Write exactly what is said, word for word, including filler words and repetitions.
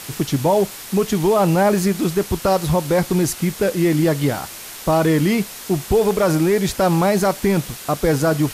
O futebol motivou a análise dos deputados Roberto Mesquita e Eli Aguiar. Para Eli, o povo brasileiro está mais atento, apesar de o